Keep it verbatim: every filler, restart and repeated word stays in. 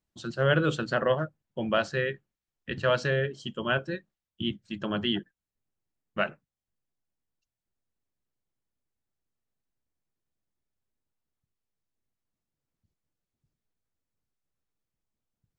salsa verde o salsa roja con base, hecha a base de jitomate y, y tomatillo. Vale.